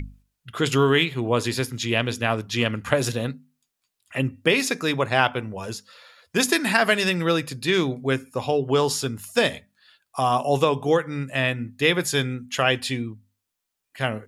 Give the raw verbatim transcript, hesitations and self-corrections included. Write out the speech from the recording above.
Chris Drury, who was the assistant G M, is now the G M and president. And basically what happened was this didn't have anything really to do with the whole Wilson thing. Uh, although Gorton and Davidson tried to kind of